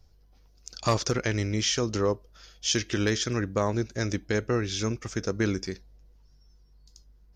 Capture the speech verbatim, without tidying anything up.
After an initial drop, circulation rebounded and the paper resumed profitability.